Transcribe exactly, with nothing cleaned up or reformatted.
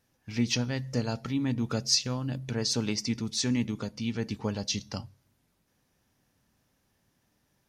Ricevette la prima educazione presso le istituzioni educative di quella città.